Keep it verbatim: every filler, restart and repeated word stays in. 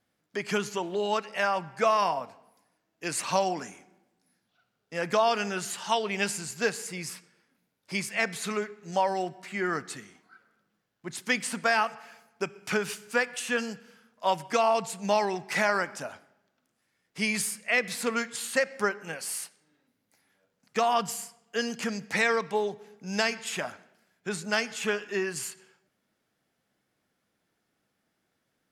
because the Lord our God is holy. You know, God in his holiness is this. He's, he's absolute moral purity, which speaks about the perfection of God's moral character. His absolute separateness, God's incomparable nature. His nature is